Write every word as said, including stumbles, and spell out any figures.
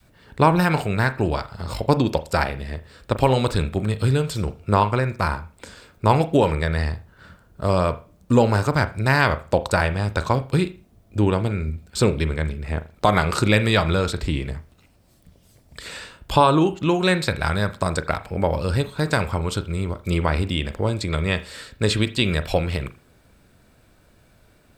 รอบแรกมันคงน่ากลัวเขาก็ดูตกใจนะฮะแต่พอลงมาถึงปุ๊บเนี่ยเอ้ยเริ่มสนุกน้องก็เล่นตามน้องก็กลัวเหมือนกันนะฮะเอ่อลงมาก็แบบหน้าแบบตกใจมากแต่ก็เฮ้ยดูแล้วมันสนุกดีเหมือนกันนี่นะฮะตอนหลังคือเล่นไม่ยอมเลิกสักทีเนี่ยพอลูกลูกเล่นเสร็จแล้วเนี่ยตอนจะกลับผมก็บอกว่าเออให้ให้จำความรู้สึกนี้นี้ไว้ให้ดีนะเพราะว่าจริงๆแล้วเนี่ยในชีวิตจริงเนี่ยผมเห็น